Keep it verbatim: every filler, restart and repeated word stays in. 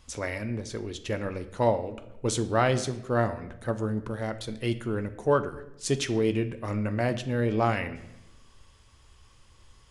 land, as it was generally called, was a rise of ground covering perhaps an acre and a quarter, situated on an imaginary line.